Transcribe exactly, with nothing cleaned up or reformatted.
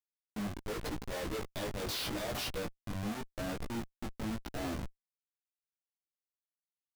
heutzutage auch als Schlafstadt